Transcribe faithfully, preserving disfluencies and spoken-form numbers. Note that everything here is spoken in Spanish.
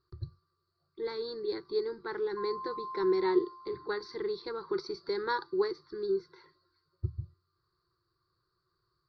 La India tiene un parlamento bicameral, el cual se rige bajo el sistema Westminster.